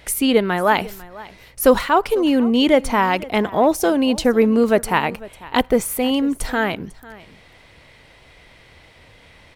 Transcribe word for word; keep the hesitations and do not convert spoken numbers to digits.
succeed in my life. So how can you need a tag and also need to remove a tag at the same time?